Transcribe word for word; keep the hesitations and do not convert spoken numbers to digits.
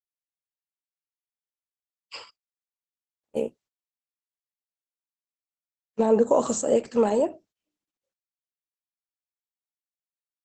إيه، ما عندكم أخصائية اجتماعية؟